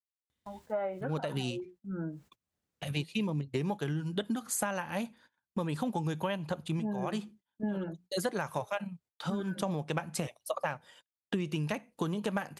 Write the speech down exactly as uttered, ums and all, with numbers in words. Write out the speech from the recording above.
OK, rất Đúng rồi, là tại hay. vì Ừm. tại vì khi mà mình đến một cái đất nước xa lạ ấy, mà mình không có người quen, thậm chí mình có Ừm, đi, thì nó ừm. cũng sẽ rất là khó khăn hơn cho Ừm. một cái bạn trẻ rõ ràng. Tùy tính cách, có những cái bạn thì